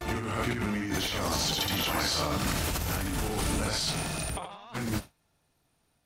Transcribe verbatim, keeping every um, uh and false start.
You have given me the chance to teach my son an important lesson.